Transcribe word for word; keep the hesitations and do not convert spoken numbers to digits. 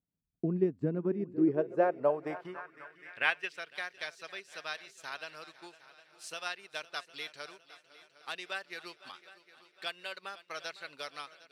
उनले जनवरी दुई हजार नौ देखि राज्य सरकारका सबै सवारी साधनहरूको सवारी दर्ता प्लेटहरू अनिवार्य रूपमा कन्नडमा प्रदर्शन गर्न